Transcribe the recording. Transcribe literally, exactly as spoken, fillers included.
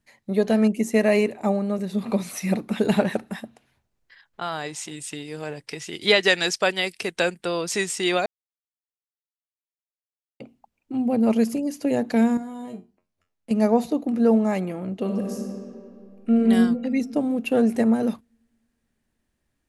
Yo también quisiera ir a uno de sus conciertos, la verdad. Ay, sí, sí, ojalá que sí. ¿Y allá en España qué tanto? Sí, sí, va. Bueno, recién estoy acá. En agosto cumplo un año, entonces mm, No, no he visto mucho el tema de los